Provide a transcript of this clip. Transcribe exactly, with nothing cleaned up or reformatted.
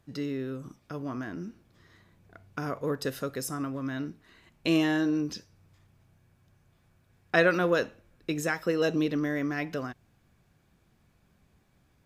do a woman uh, or to focus on a woman. And I don't know what exactly led me to Mary Magdalene.